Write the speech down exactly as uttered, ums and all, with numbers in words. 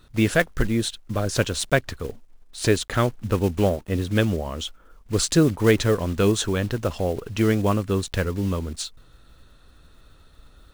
The effect produced by such a spectacle, says Count de Vaublanc in his memoirs, was still greater on those who entered the hall during one of those terrible moments.